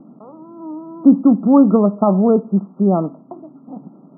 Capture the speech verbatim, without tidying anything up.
Ты тупой голосовой ассистент.